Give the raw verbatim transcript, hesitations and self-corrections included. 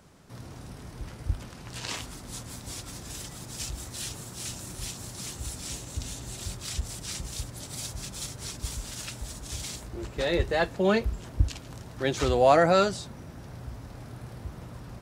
Okay, at that point, rinse with a water hose.